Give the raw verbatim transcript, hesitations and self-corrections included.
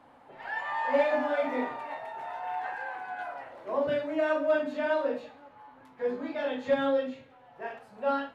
Abe Lincoln. Only we have one challenge, because we got a challenge that's not